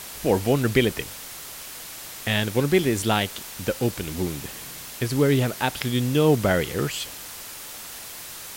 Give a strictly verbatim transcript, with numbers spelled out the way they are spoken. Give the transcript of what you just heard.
Four, vulnerability. And vulnerability is like the open wound. It's where you have absolutely no barriers.